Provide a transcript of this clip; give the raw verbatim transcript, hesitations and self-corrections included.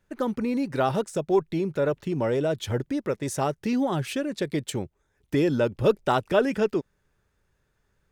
કંપનીની ગ્રાહક support team તરફથી મળેલા ઝડપી પ્રતિસાદથી હું આશ્ચર્યચકિત છું. તે લગભગ તાત્કાલિક હતું!